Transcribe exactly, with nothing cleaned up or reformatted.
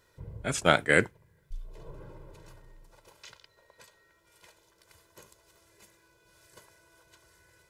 That's not good.